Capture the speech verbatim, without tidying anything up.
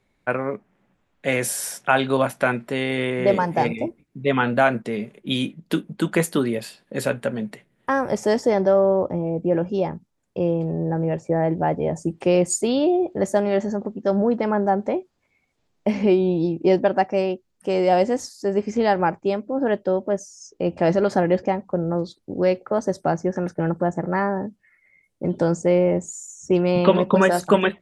Es algo bastante eh, Demandante. demandante. ¿Y tú, tú qué estudias exactamente? Ah, estoy estudiando eh, biología en la Universidad del Valle, así que sí, esta universidad es un poquito muy demandante y, y es verdad que, que a veces es difícil armar tiempo, sobre todo pues eh, que a veces los horarios quedan con unos huecos, espacios en los que uno no puede hacer nada. Entonces, sí me, me ¿Cómo, cómo cuesta es, cómo bastante. es,